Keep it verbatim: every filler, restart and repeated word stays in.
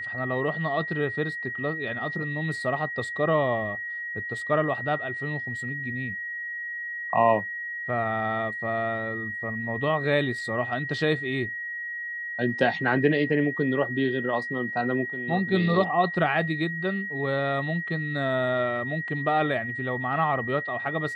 احنا لو رحنا قطر فيرست كلاس، يعني قطر النوم، الصراحة التذكرة التذكرة لوحدها ب ألفين وخمسمية جنيه. اه. ف... ف... فالموضوع غالي الصراحة، انت شايف ايه؟ انت احنا عندنا ايه تاني ممكن نروح بيه غير اصلا بتاع ده؟ ممكن نروح ممكن نروح بايه؟ قطر عادي جدا، وممكن آه، ممكن بقى يعني في لو معانا عربيات او حاجة، بس